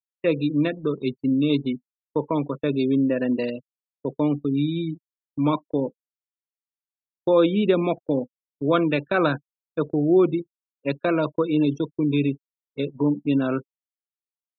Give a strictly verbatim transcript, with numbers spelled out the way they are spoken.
tagi neɗɗo e jinneji ko konko tagi windere nde ko konko yi makko ko yiide makko wonde kala e ko woodi e kala ko ina jokkodiri e gomɗinal